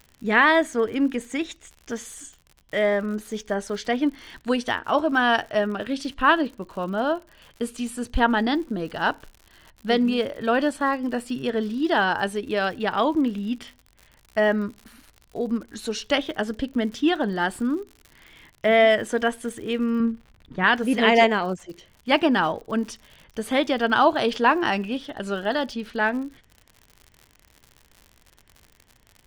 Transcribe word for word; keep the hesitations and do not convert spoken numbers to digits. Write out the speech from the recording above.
Ja, so im Gesicht, das ähm, sich da so stechen. Wo ich da auch immer ähm, richtig Panik bekomme, ist dieses Permanent-Make-up. Wenn mhm. mir Leute sagen, dass sie ihre Lider, also ihr, ihr Augenlid, ähm, oben so stechen, also pigmentieren lassen, äh, sodass das eben, ja, das wie ein Eyeliner ja, aussieht. Ja, genau. Und das hält ja dann auch echt lang eigentlich, also relativ lang.